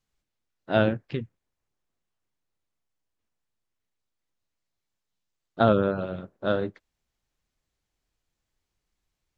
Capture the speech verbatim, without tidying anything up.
ờ khi ờ ờ